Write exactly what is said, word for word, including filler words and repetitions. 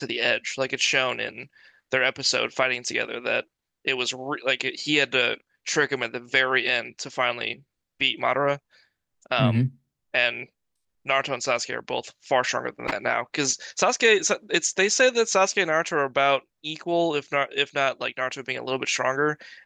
to the edge. Like it's shown in their episode fighting together that it was re like it, he had to trick him at the very end to finally beat Madara. Um, mm-hmm. And Naruto and Sasuke are both far stronger than that now because Sasuke, it's they say that Sasuke and Naruto are about equal, if not if not like Naruto being a little bit stronger.